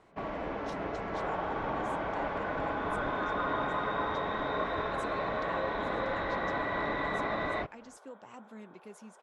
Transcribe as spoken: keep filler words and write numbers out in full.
I just feel bad for him because he's